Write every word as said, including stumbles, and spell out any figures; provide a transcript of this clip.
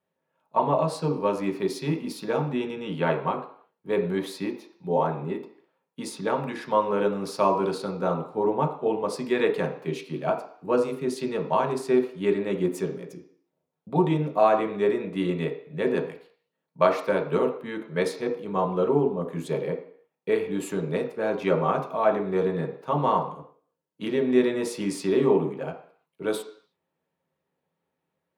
Ama asıl vazifesi İslam dinini yaymak ve müfsit, muannid, İslam düşmanlarının saldırısından korumak olması gereken teşkilat, vazifesini maalesef yerine getirmedi. Bu din alimlerin dini ne demek? Başta dört büyük mezhep imamları olmak üzere, ehl-i sünnet vel cemaat alimlerinin tamamı, ilimlerini silsile yoluyla, Resul